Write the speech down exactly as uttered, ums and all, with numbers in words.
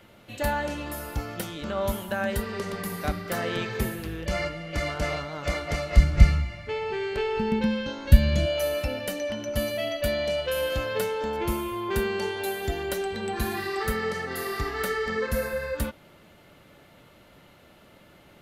ใจพี่น้องใดกับใจคืน